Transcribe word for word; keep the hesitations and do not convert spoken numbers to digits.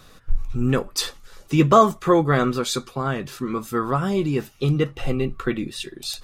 Note: the above programs are supplied from a variety of independent producers.